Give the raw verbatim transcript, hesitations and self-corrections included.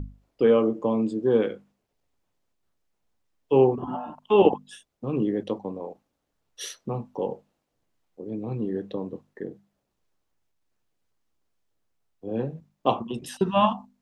とやる感じで、と、と、何入れたかな。なんか、これ何入れたんだっけ。えあ、三つ葉